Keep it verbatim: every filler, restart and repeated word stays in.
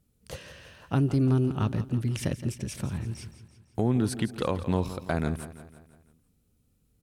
an dem man arbeiten will seitens des Vereins. Und es gibt auch noch einen